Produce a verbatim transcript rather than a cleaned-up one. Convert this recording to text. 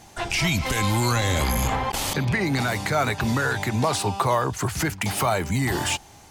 Jeep and Ram. And being an iconic American muscle car for fifty-five years,